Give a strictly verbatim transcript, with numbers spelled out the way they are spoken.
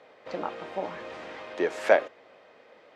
him up before. The effect